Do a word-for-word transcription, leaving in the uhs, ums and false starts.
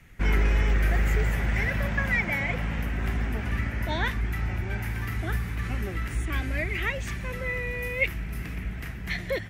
Ano pong pangalan? Pa? Pa? Summer. Hi, Summer!